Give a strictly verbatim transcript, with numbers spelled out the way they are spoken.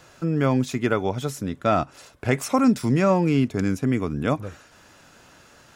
명씩이라고 하셨으니까 백삼십이 명이 되는 셈이거든요. 네.